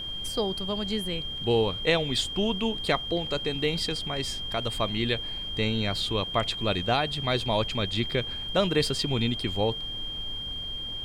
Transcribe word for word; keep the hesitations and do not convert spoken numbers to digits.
solto, vamos dizer. Boa. É um estudo que aponta tendências, mas cada família tem a sua particularidade. Mais uma ótima dica da Andressa Simonini, que volta